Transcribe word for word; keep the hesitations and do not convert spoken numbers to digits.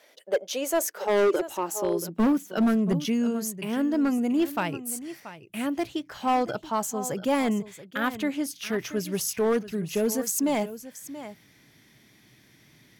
that Jesus called Jesus apostles called both among the Jews among the and Jews among the Nephites, and, the Nephites, and that he called that apostles, he called again, apostles again after his church after was restored, was through, restored Joseph through Joseph Smith,